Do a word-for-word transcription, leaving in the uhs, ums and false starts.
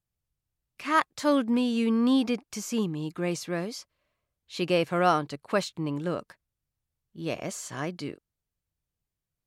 "Kat told me you needed to see me, Grace Rose." She gave her aunt a questioning look. "Yes, I do."